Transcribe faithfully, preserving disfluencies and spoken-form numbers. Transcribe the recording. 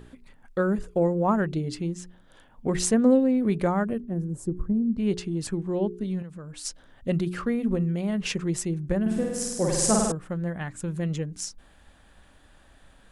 earth, or water deities, were similarly regarded as the supreme deities who ruled the universe and decreed when man should receive benefits or suffer from their acts of vengeance.